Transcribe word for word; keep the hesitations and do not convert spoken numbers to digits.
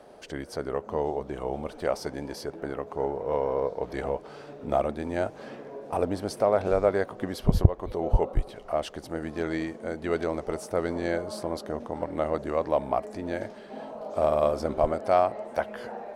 štyridsať rokov od jeho úmrtia a sedemdesiatpäť rokov od jeho narodenia. Ale my sme stále hľadali ako keby spôsob, ako to uchopiť. Až keď sme videli divadelné predstavenie Slovenského komorného divadla v Martine, Zem pamätá, tak